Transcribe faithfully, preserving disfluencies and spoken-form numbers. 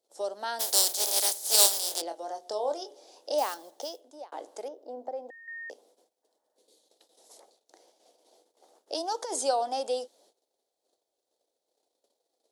formando generazioni di lavoratori e anche di altri imprenditori. E in occasione dei